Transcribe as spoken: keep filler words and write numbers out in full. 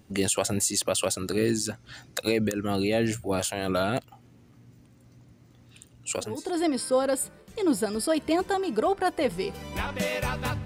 gain soixante-six par soixante-treize. Très bel mariage poisson là. soixante... Outras emissoras e nos anos oitenta migrou para a T V.